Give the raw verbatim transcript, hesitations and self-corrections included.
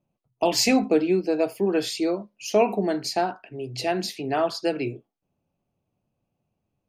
El seu període de floració sol començar a mitjans-finals d'abril.